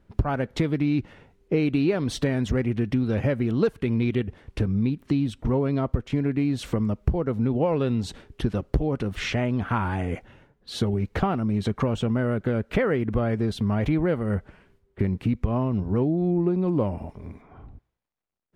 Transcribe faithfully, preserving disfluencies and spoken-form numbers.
Productivity A D M stands ready to do the heavy lifting needed to meet these growing opportunities from the port of New Orleans to the port of Shanghai, so economies across America carried by this mighty river can keep on rolling along.